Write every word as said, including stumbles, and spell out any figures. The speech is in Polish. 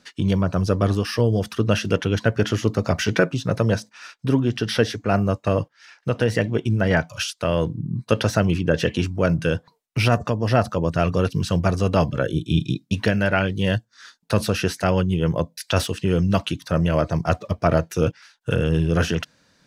i nie ma tam za bardzo szumów, trudno się do czegoś na pierwszy rzut oka przyczepić, natomiast drugi czy trzeci plan, no to, no to jest jakby inna jakość. To, to czasami widać jakieś błędy, rzadko, bo rzadko, bo te algorytmy są bardzo dobre i, i, i generalnie to, co się stało, nie wiem, od czasów, nie wiem, Nokii, która miała tam aparat rozdzielczy